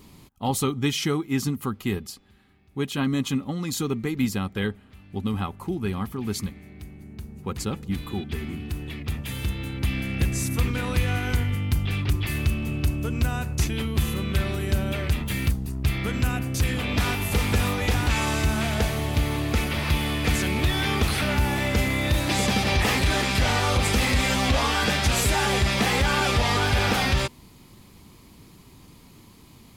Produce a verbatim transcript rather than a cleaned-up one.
Also, this show isn't for kids, which I mention only so the babies out there will know how cool they are for listening. What's up, you cool baby? It's familiar, but not too familiar, but not too not familiar. It's a new craze. Hey, good girls, do you want it to say, hey, I wanna?